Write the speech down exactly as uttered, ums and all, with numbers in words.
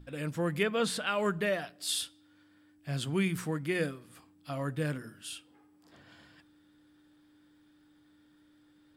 and forgive us our debts as we forgive our debtors.